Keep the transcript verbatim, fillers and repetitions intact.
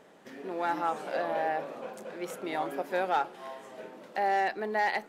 noe jeg har uh, visst mye om fra før av. Uh, men det er et